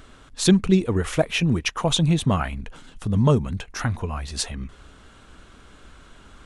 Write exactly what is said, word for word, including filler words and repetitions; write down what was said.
simply a reflection which, crossing his mind, for the moment tranquilizes him.